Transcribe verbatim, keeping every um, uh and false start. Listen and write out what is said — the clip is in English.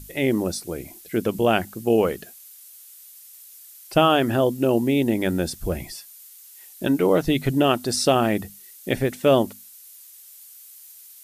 aimlessly through the black void. Time held no meaning in this place, and Dorothy could not decide if it felt